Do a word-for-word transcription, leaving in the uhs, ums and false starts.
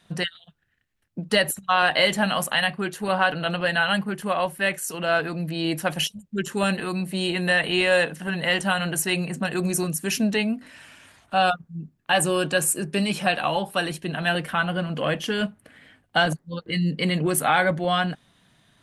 der, der zwar Eltern aus einer Kultur hat und dann aber in einer anderen Kultur aufwächst oder irgendwie zwei verschiedene Kulturen irgendwie in der Ehe von den Eltern und deswegen ist man irgendwie so ein Zwischending. Ähm, also das bin ich halt auch, weil ich bin Amerikanerin und Deutsche, also in, in den U S A geboren.